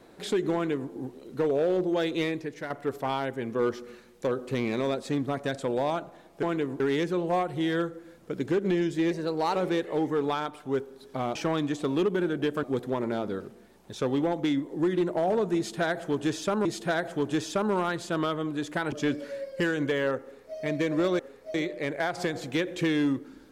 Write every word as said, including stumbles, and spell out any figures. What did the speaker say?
Actually going to go all the way into chapter five and verse thirteen. I know that seems like that's a lot. There is a lot here, but the good news is, is a lot of it overlaps with uh, showing just a little bit of the difference with one another. And so we won't be reading all of these texts. We'll just summarize these texts. We'll just summarize some of them, just kind of just here and there, and then really, in essence, get to